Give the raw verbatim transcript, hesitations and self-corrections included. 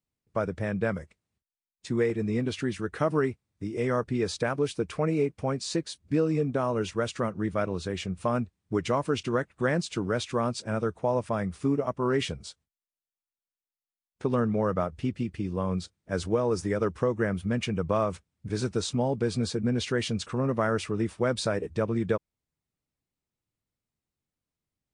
by the pandemic. To aid in the industry's recovery, the A R P established the twenty-eight point six billion dollars Restaurant Revitalization Fund, which offers direct grants to restaurants and other qualifying food operations. To learn more about P P P loans, as well as the other programs mentioned above, visit the Small Business Administration's Coronavirus Relief website at w w w